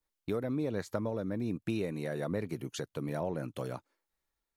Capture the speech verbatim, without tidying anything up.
joiden mielestä me olemme niin pieniä ja merkityksettömiä olentoja,